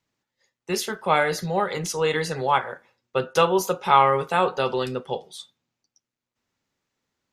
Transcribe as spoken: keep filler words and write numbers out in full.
This requires more insulators and wire, but doubles the power without doubling the poles.